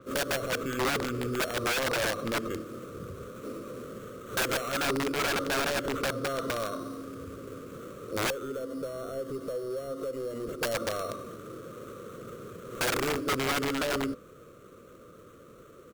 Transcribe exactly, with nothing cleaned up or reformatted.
فتح في وجهه أبواب رحمته فجعله إلى الخيرات سباقا وإلى الطاعات طواقا ومشتاقا. فالرزق بيد الله